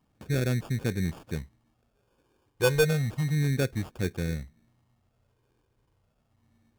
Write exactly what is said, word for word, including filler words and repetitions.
쾌활한 신사들은 시점. 연배는 선생님과 비슷할까요?